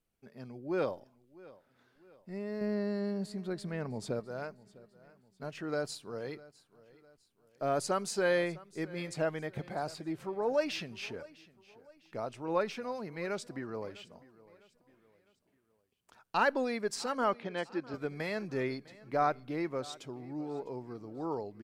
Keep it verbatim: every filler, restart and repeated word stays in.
and will. Eh, seems like some animals have that. Not sure that's right. Uh, some say it means having a capacity for relationship. God's relational. He made us to be relational. I believe it's somehow connected to the mandate God gave us to rule over the world,